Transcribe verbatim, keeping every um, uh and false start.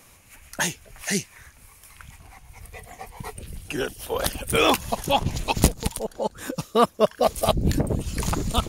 Hey, hey. Good boy.